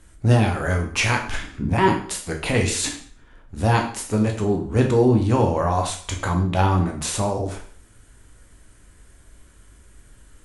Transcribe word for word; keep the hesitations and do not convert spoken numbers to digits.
There, old chap, that's the case. That's the little riddle you're asked to come down and solve.